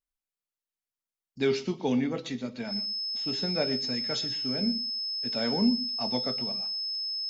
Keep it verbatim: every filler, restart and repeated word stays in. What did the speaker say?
Deustuko Unibertsitatean zuzendaritza ikasi zuen eta egun abokatua da.